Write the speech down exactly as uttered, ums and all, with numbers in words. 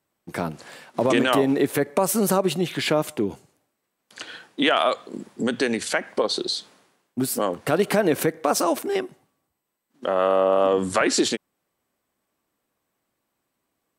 kann. Aber genau. mit den Effektbuttons habe ich nicht geschafft, du. Ja, mit den Effektbuttons. Ja. Kann ich keinen Effektbass aufnehmen? Äh, weiß ich nicht.